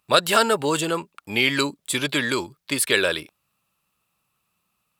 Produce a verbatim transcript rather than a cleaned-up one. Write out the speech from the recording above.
మధ్యాహ్న భోజనం, నీళ్లు, చిరుతిళ్లు తీసుకెళ్ళాలి.